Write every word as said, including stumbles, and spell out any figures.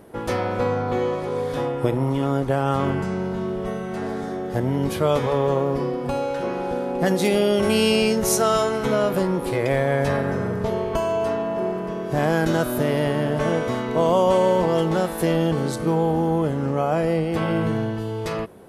When you're down and troubled and you need some love and care, and nothing, oh, nothing is going right.